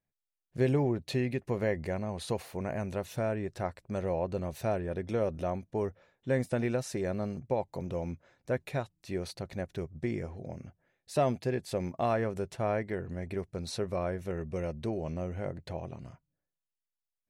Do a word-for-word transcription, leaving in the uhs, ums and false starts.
Velourtyget på väggarna och sofforna ändrar färg i takt med raden av färgade glödlampor längs den lilla scenen bakom dem där Kat just har knäppt upp B H:n. Samtidigt som Eye of the Tiger med gruppen Survivor börjar dåna ur högtalarna.